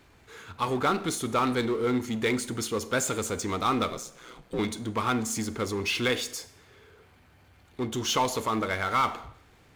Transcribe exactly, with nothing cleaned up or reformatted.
Arrogant bist du dann, wenn du irgendwie denkst, du bist was Besseres als jemand anderes und du behandelst diese Person schlecht und du schaust auf andere herab.